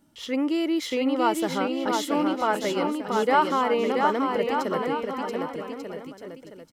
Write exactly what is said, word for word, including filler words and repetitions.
शृङ्गेरी श्रीनिवासः अश्रूणि पातयन् निराहारेण वनं प्रति चलति।